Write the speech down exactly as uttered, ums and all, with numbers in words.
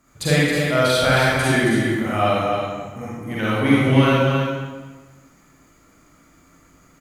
take us back to, uh, you know, we won